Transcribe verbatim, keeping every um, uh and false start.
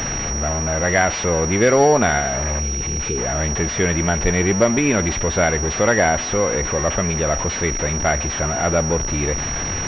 da un ragazzo di Verona che aveva intenzione di mantenere il bambino, di sposare questo ragazzo, e con la famiglia l'ha costretta in Pakistan ad abortire.